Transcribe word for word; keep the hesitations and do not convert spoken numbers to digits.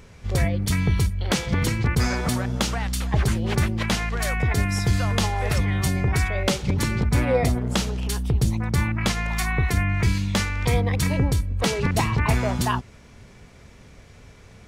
break, and I was in kind of small town in Australia drinking beer, and someone came up to me and was like, oh my god, and I couldn't believe that. I thought that